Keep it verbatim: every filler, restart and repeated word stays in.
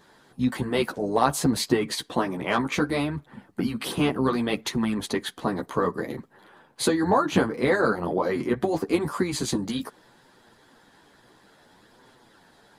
You can make lots of mistakes playing an amateur game, but you can't really make too many mistakes playing a pro game. So your margin of error, in a way, it both increases and decreases.